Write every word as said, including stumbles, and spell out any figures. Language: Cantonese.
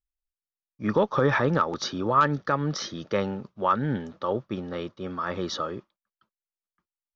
如果佢喺牛池灣金池徑搵唔到便利店買汽水